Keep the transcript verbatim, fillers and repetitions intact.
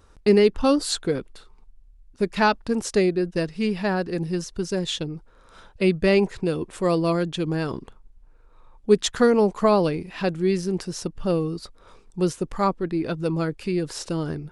In a postscript, the captain stated that he had in his possession a banknote for a large amount, which Colonel Crawley had reason to suppose was the property of the Marquis of Stein.